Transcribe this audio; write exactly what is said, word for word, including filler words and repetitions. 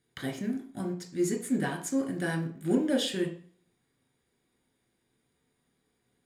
sprechen und wir sitzen dazu in deinem wunderschönen